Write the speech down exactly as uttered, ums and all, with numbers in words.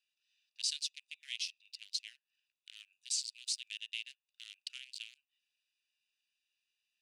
for sensor configuration details here. Um, this is mostly metadata, um, time zone.